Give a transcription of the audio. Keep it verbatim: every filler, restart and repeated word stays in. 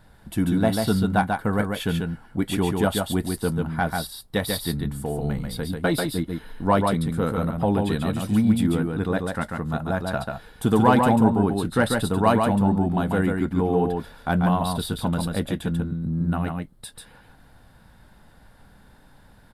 to lessen that correction which your just wisdom has destined for me. So he's basically writing for an apology, and I'll just read you a little extract from that letter. To the Right Honourable, it's addressed to the Right Honourable, my very good Lord and Master Sir Thomas Egerton Knight.